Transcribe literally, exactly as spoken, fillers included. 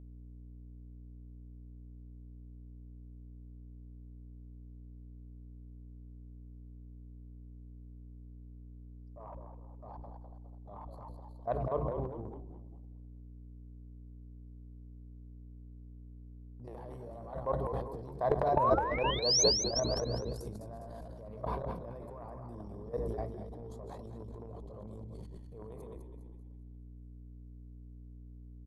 عارف برضه. دي حقيقة أنا معاك برضه في الحتة دي. أنت عارف بقى أنا بجد بجد أنا مثلا نفسي إن أنا يعني بحلم إن أنا يكون عندي ولادي يعني يكونوا صالحين ويكونوا محترمين.